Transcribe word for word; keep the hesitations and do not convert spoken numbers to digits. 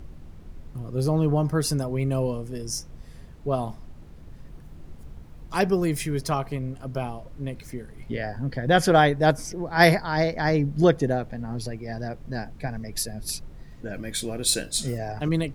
Well, there's only one person that we know of is, well, I believe she was talking about Nick Fury. Yeah. Okay. That's what I, that's, I, I, I looked it up and I was like, yeah, that, that kind of makes sense. That makes a lot of sense. Yeah. I mean, it,